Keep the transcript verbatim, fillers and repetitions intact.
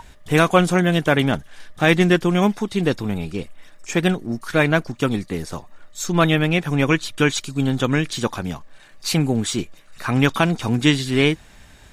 백악관 설명에 따르면 바이든 대통령은 푸틴 대통령에게 최근 우크라이나 국경 일대에서 수만여 명의 병력을 집결시키고 있는 점을 지적하며 침공 시 강력한 경제 지지에